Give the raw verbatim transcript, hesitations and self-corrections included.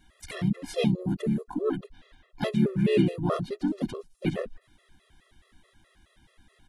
kind of thing would do you good, and you really wanted a little fitter.